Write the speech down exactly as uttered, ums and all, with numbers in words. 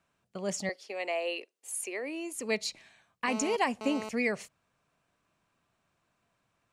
the listener Q and A series, which I did, I think, three or four